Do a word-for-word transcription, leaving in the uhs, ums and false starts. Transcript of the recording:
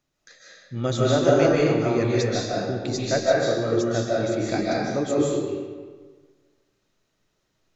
Mesuradament haurien estat conquistats per un estat unificat del sud.